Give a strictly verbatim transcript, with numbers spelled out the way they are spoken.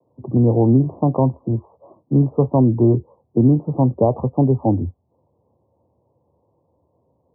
Les numéros mille cinquante-six, mille soixante-deux et mille soixante-quatre sont défendus.